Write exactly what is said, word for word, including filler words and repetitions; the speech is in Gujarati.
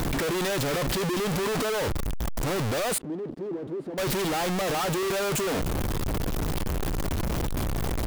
કરીને ઝડપથી બિલિંગ પૂરું કરો. હું દસ મિનિટથી વધુ સમયથી લાઈનમાં રાહ જોઈ રહ્યો છું.